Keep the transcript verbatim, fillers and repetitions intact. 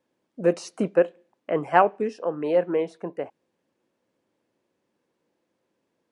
Wurd stiper en help ús om mear minsken te helpen.